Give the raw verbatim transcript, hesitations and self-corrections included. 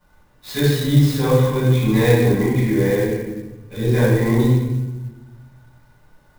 Ceux-ci s'offrent une aide mutuelle réservée